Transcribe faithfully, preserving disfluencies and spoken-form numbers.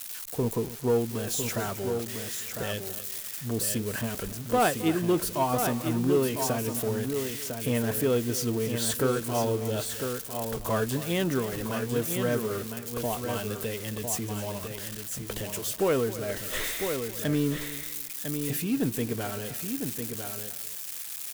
quote-unquote road less traveled, that we'll see what happens. But it looks awesome. I'm really excited for it, and I feel like this is a way to skirt all of the Picard's an android, it might live forever plotline that they ended season one on. Some potential spoilers there. I mean, I mean, if you even think about it, if you even think about it,